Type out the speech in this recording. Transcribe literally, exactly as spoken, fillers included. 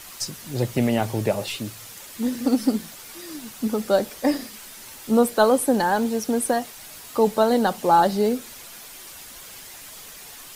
řekněme nějakou další. No tak, no stalo se nám, že jsme se koupali na pláži